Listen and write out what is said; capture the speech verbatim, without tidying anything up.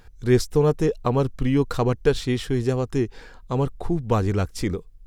রেস্তোরাঁতে আমার প্রিয় খাবারটা শেষ হয়ে যাওয়াতে আমার খুব বাজে লাগছিল।